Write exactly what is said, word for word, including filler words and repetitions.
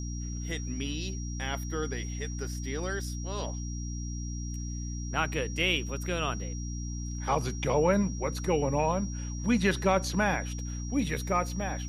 hit me after they hit the Steelers. Oh, not good. Dave, what's going on, Dave? How's it going? What's going on? We just got smashed. We just got smashed.